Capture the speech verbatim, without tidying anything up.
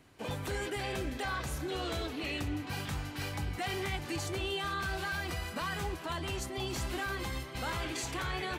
Wo führt denn das nur hin? Denn hätte ich nie allein, warum fall ich nicht rein? Weil ich keine